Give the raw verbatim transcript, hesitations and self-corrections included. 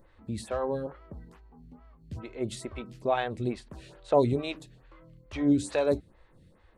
the server, the H T T P client list. So you need to select